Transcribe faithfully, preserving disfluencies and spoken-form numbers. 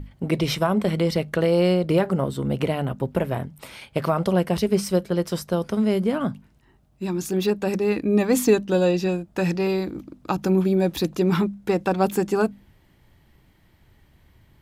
Když vám tehdy řekli diagnózu migréna poprvé, jak vám to lékaři vysvětlili, co jste o tom věděla? Já myslím, že tehdy nevysvětlili, že tehdy, a to mluvíme před těma dvaceti pěti let,